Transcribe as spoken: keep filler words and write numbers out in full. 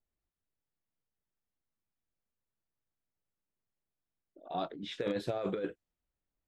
A- İşte mesela böyle